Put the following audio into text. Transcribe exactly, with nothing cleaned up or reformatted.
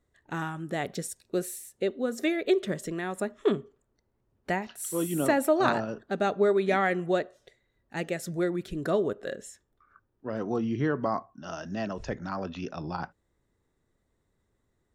um, that just was, it was very interesting. And I was like, hmm, that well, you know, says a lot uh, about where we are and what, I guess, where we can go with this. Right. Well, you hear about uh, nanotechnology a lot.